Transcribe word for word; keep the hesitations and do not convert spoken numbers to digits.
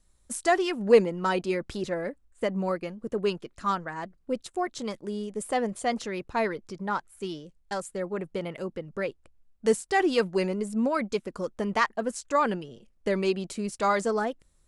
"The study of women, my dear Peter," said Morgan with a wink at Conrad, which fortunately the seventh century pirate did not see, else there would have been an open break. "The study of women is more difficult than that of astronomy. There may be two stars alike,